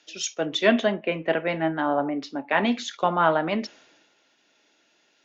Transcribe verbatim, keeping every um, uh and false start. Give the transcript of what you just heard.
suspensions en què intervenen elements mecànics com a elements